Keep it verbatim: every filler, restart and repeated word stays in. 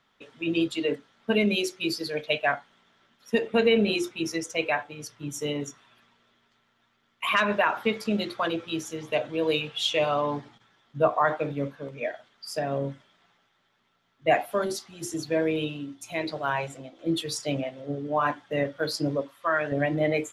we need you to put in these pieces or take out, put in these pieces, take out these pieces. Have about fifteen to twenty pieces that really show the arc of your career. So that first piece is very tantalizing and interesting, and we want the person to look further. And then it's